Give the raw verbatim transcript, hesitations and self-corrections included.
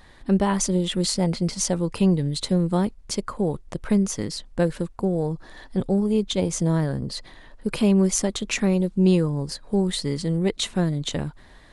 Ambassadors were sent into several kingdoms to invite to court the princes, both of Gaul and all the adjacent islands, who came with such a train of mules, horses, and rich furniture